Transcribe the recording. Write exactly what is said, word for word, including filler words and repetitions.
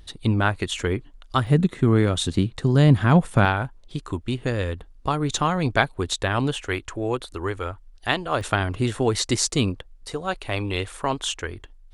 in Market Street, I had the curiosity to learn how far he could be heard by retiring backwards down the street towards the river, and I found his voice distinct till I came near Front Street.